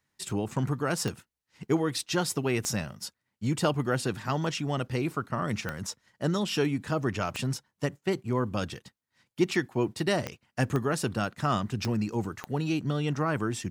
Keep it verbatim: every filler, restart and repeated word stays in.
tool from Progressive. It works just the way it sounds. You tell Progressive how much you want to pay for car insurance, and they'll show you coverage options that fit your budget. Get your quote today at Progressive dot com to join the over twenty-eight million drivers who